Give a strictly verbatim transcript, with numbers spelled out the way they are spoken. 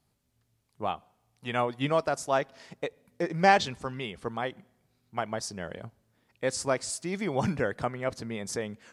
Wow. You know, you know what that's like? It, imagine for me, for my, my my scenario, it's like Stevie Wonder coming up to me and saying,